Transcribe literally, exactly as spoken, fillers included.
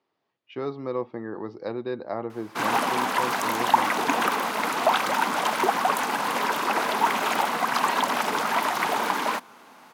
Joe's Middle Finger was edited out of his monthly Transformers monthly.